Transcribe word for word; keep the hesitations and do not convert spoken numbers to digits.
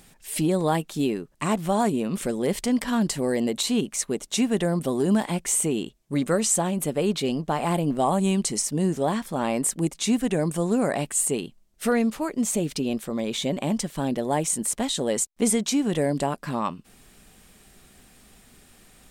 Feel like you. Add volume for lift and contour in the cheeks with Juvederm Voluma X C. Reverse signs of aging by adding volume to smooth laugh lines with Juvederm Volure X C. For important safety information and to find a licensed specialist, visit Juvederm dot com.